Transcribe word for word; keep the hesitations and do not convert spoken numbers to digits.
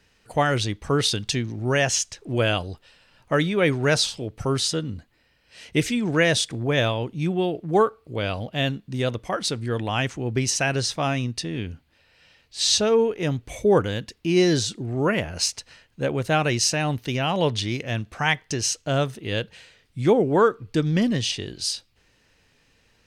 requires a person to rest well. Are you a restful person? If you rest well, you will work well, and the other parts of your life will be satisfying too. So important is rest that without a sound theology and practice of it, your work diminishes.